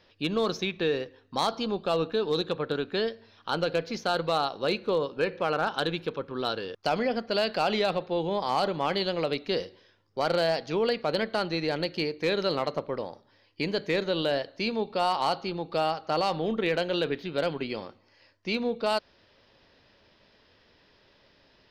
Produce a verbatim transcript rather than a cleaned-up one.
இன்னொரு சீட்டு மதிமுகவுக்கு ஒதுக்கப்பட்டிருக்கு. அந்த கட்சி சார்பா வைகோ வேட்பாளரா அறிவிக்கப்பட்டுள்ளாரு. தமிழகத்துல காலியாக போகும் ஆறு மாநிலங்களவைக்கு வர்ற ஜூலை பதினெட்டாம் தேதி அன்னைக்கு தேர்தல் நடத்தப்படும். இந்த தேர்தலில் திமுக அதிமுக தலா மூன்று இடங்களில் வெற்றி பெற முடியும். திமுக